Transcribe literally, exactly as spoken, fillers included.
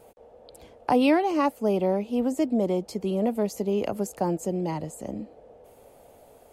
A year and a half later, he was admitted to the University of Wisconsin-Madison.